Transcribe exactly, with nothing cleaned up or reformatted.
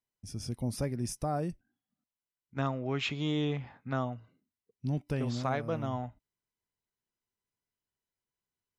Se você consegue listar aí? Não, hoje não. Não tem, que eu né? saiba, não.